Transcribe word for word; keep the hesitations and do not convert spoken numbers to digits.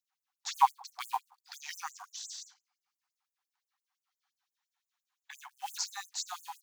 The universe. And it wasn't stuff of